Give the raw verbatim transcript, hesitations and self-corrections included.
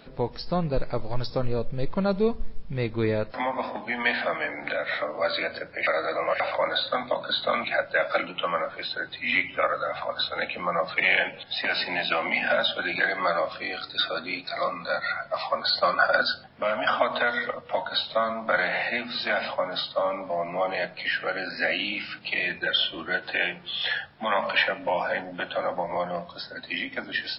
پاکستان در افغانستان یاد میکند و میگوید ما به خوبی میفهمیم در وضعیت پیش روی افغانستان پاکستان حداقل دو تا منافع استراتژیک داره در افغانستان که منافع سیاسی نظامی هست و دیگری منافع اقتصادی کلان در افغانستان هست. به همین خاطر پاکستان برای حفظ افغانستان به عنوان یک کشور ضعیف که در صورت مناقشه با هند بتونه با عنوان استراتژیک ازش